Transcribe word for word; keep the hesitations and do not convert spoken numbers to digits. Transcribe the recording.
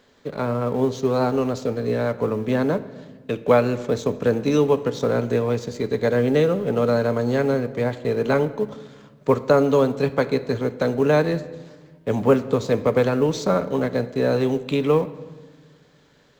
a un ciudadano de nacionalidad colombiana, el cual fue sorprendido por personal de O S siete Carabineros en hora de la mañana en el peaje de Lanco, portando en tres paquetes rectangulares, envueltos en papel alusa, una cantidad de un kilo